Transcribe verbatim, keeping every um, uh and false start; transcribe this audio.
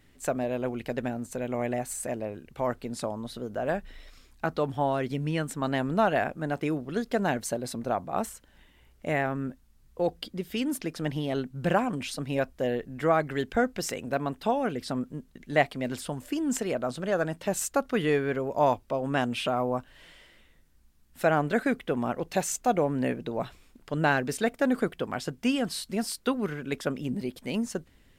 eller olika demenser eller A L S eller Parkinson och så vidare. Att de har gemensamma nämnare, men att det är olika nervceller som drabbas. Um, och det finns liksom en hel bransch som heter drug repurposing, där man tar liksom läkemedel som finns redan, som redan är testat på djur och apa och människa och för andra sjukdomar, och testar dem nu då på närbesläktade sjukdomar. Så det är en, det är en stor liksom inriktning. Så